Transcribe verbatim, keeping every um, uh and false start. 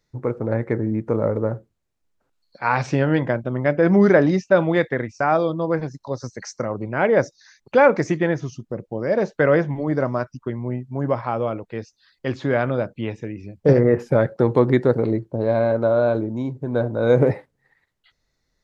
Un personaje queridito, la verdad. Ah, sí, a mí me encanta, me encanta. Es muy realista, muy aterrizado, no ves así cosas extraordinarias. Claro que sí tiene sus superpoderes, pero es muy dramático y muy, muy bajado a lo que es el ciudadano de a pie, se dice. Exacto, un poquito realista, ya nada de alienígenas, nada de...